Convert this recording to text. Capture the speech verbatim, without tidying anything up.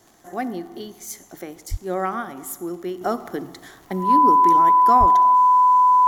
When you eat of it, your eyes will be opened, and you will be like God,